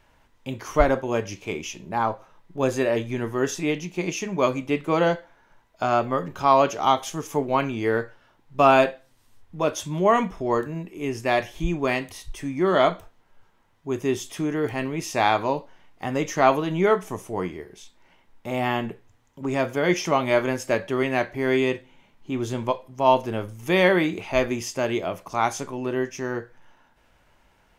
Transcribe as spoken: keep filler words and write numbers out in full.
incredible education. Now, was it a university education? Well, he did go to uh, Merton College, Oxford for one year, but what's more important is that he went to Europe with his tutor, Henry Saville, and they traveled in Europe for four years. And we have very strong evidence that during that period, he was involved in a very heavy study of classical literature.